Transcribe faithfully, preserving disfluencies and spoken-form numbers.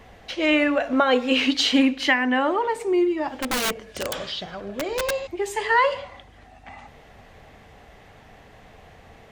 to my YouTube channel. Let's move you out of the way of the door, shall we? You gonna say hi?